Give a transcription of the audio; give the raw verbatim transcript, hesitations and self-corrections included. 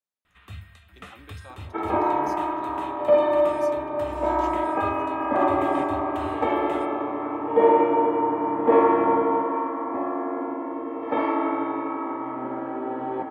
In Anbetracht der